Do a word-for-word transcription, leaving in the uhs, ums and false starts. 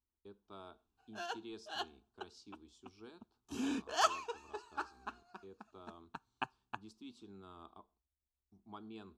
Это интересный, красивый сюжет, рассказанный. Это действительно момент